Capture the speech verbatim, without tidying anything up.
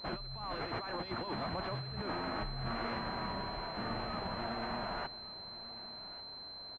Another foul as they try to remain close. Not much else they can do.